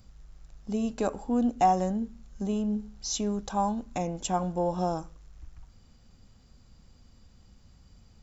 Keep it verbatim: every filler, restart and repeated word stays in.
Lee Geck Hoon Ellen Lim Siah Tong and Zhang Bohe